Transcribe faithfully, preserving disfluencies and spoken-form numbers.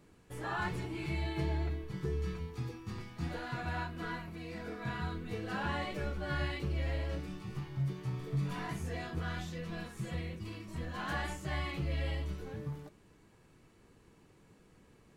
It's hard to hear, and I wrap my fear around me like a blanket. I sail my ship of safety till I sank it.